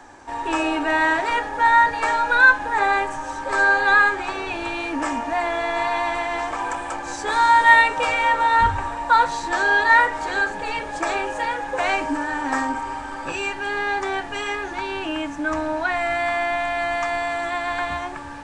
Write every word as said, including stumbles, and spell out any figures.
Even if I knew my place, should I leave it there? Should I give up, or should I just keep chasing fragments, even if it leads nowhere?